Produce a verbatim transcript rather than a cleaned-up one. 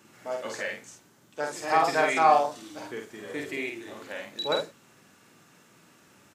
Okay. That's how, that's how. fifty, eighty. Okay. What?